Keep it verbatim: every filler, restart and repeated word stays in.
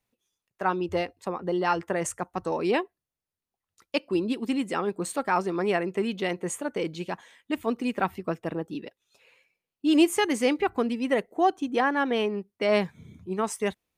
tramite, insomma, delle altre scappatoie. E quindi utilizziamo in questo caso in maniera intelligente e strategica le fonti di traffico alternative. Inizio ad esempio a condividere quotidianamente i nostri